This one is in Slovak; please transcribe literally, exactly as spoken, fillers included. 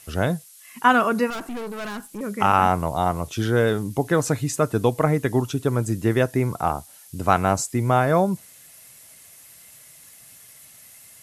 že? Áno, od deviateho do dvanásteho Áno, áno. Čiže pokiaľ sa chystáte do Prahy, tak určite medzi deviatym a dvanástym májom.